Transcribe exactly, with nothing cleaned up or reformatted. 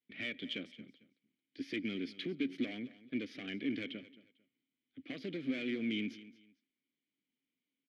head adjustment. The signal is two bits long and a signed integer. A positive value means